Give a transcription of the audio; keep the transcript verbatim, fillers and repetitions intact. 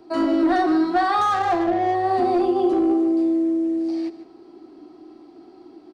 on my mind.